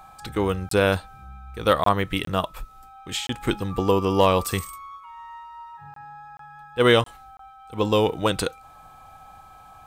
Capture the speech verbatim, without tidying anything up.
to go and uh, get their army beaten up, which should put them below the loyalty. There we go. They're below, went to